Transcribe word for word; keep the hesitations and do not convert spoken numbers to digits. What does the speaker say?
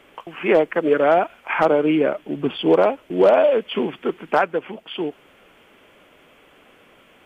وفيها كاميرا حرارية وبالصورة وتشوف تتعدى فوق سوق